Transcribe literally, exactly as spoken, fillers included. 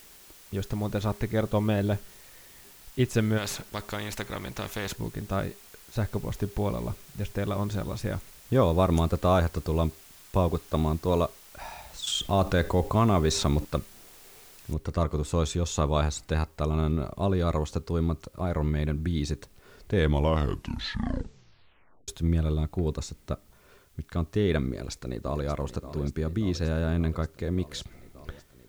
josta muuten saatte kertoa meille itse myös vaikka Instagramin tai Facebookin tai sähköpostin puolella, jos teillä on sellaisia. Joo, varmaan tätä aihetta tullaan paukuttamaan tuolla A T K-kanavissa, mutta, mutta tarkoitus olisi jossain vaiheessa tehdä tällainen aliarvostetuimmat Iron Maiden biisit teemalähetys. Pystyn mielellään kuultaisi, että mitkä on teidän mielestä niitä aliarvostettuimpia biisejä ja ennen kaikkea miksi.